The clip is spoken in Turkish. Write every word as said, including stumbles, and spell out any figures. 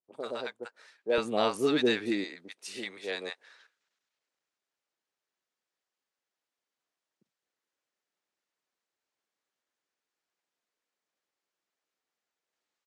Biraz Biraz nazlı nazlı bir bir de de bir bir bir diyeyim yani.